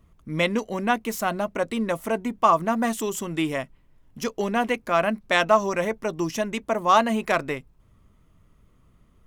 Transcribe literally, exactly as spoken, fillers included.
ਮੈਨੂੰ ਉਨ੍ਹਾਂ ਕਿਸਾਨਾਂ ਪ੍ਰਤੀ ਨਫ਼ਰਤ ਦੀ ਭਾਵਨਾ ਮਹਿਸੂਸ ਹੁੰਦੀ ਹੈ ਜੋ ਉਨ੍ਹਾਂ ਦੇ ਕਾਰਨ ਪੈਦਾ ਹੋ ਰਹੇ ਪ੍ਰਦੂਸ਼ਣ ਦੀ ਪਰਵਾਹ ਨਹੀਂ ਕਰਦੇ।